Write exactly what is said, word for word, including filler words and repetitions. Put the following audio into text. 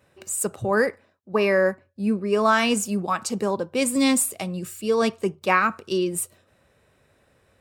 support where you realize you want to build a business and you feel like the gap is